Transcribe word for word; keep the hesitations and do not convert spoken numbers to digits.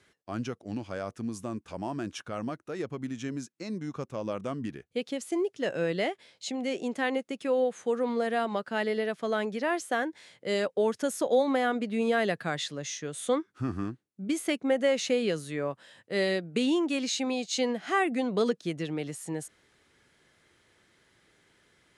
Ancak onu hayatımızdan tamamen çıkarmak da yapabileceğimiz en büyük hatalardan biri. Ya kesinlikle öyle. Şimdi internetteki o forumlara, makalelere falan girersen e, ortası olmayan bir dünyayla karşılaşıyorsun. Hı hı. Bir sekmede şey yazıyor, e, beyin gelişimi için her gün balık yedirmelisiniz.